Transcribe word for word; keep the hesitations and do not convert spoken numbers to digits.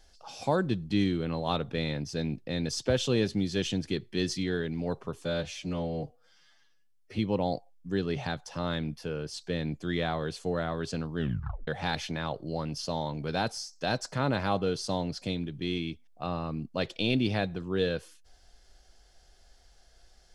hard to do in a lot of bands. And, and especially as musicians get busier and more professional, people don't really have time to spend three hours, four hours in a room. They're hashing out one song, but that's, that's kind of how those songs came to be. Um, like Andy had the riff